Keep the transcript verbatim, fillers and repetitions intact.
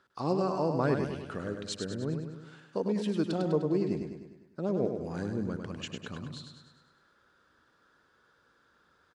Allah Almighty, he cried despairingly, help me through the time of waiting, and I won't whine when my punishment comes.